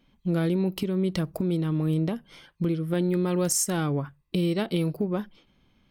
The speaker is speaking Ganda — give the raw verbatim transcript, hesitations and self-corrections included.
ng'ali mu kilomita kkumi na mwenda buli luvannyuma lwa ssaawa era enkuba